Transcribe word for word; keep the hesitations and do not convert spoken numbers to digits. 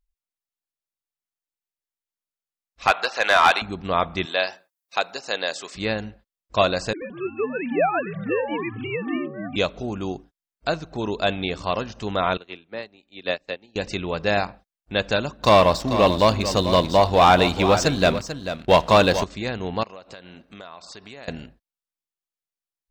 حدثنا علي بن عبد الله حدثنا سفيان قال سمعت الزهري عن السائب بن يزيد يقول أذكر أني خرجت مع الغلمان إلى ثنية الوداع نتلقى رسول الله صلى الله عليه وسلم. وقال سفيان مرة مع الصبيان: